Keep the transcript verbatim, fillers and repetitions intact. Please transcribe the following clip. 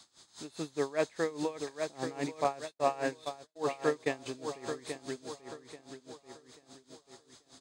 This is the retro look, the retro ninety-five size four-stroke engine.